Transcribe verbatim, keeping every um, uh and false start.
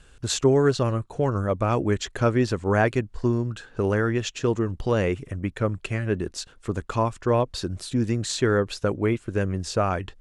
The store is on a corner about which coveys of ragged-plumed, hilarious children play and become candidates for the cough drops and soothing syrups that wait for them inside.